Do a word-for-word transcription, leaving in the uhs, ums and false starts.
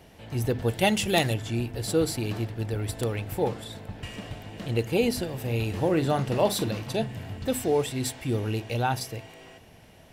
is the potential energy associated with the restoring force. In the case of a horizontal oscillator, the force is purely elastic.